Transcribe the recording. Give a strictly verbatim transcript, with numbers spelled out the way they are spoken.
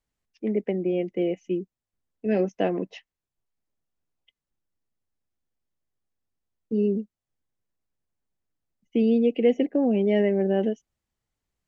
independiente, sí, y me gustaba mucho. Y sí, yo quería ser como ella, de verdad.